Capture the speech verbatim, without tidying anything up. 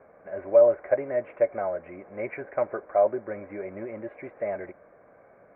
As well as cutting-edge technology, Nature's Comfort proudly brings you a new industry standard